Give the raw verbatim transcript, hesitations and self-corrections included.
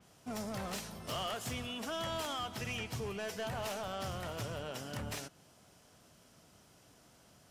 ఆ సింహాద్రి కులదా